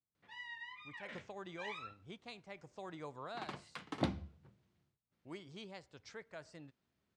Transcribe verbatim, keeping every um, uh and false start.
We take authority over him. He can't take authority over us. We, he has to trick us into